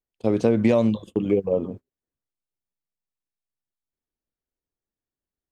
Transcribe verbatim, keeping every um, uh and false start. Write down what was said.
Tabii tabii bir anda fırlıyorlardı.